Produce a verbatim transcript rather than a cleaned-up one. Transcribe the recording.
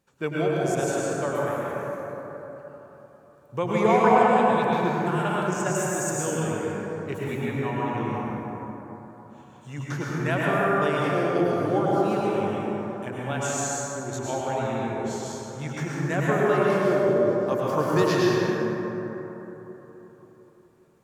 then won't possess it with our faith. But we already know we could not have possessed this building if we didn't already know. You could never lay hold of your healing unless it was already yours. You could never lay hold of provision